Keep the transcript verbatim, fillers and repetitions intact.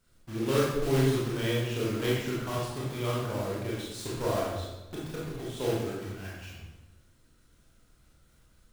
The alert poise of the man showed a nature constantly on guard against surprise, the typical soldier in action.